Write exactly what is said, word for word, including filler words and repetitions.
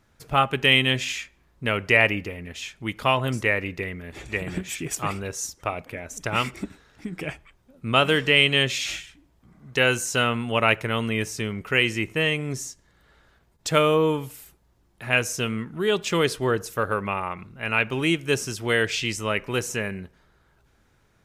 Papa Danish. No, Daddy Danish. We call him Daddy Danish on this podcast, Tom. Okay. Mother Danish does some, what I can only assume, crazy things. Tove has some real choice words for her mom. And I believe this is where she's like, listen,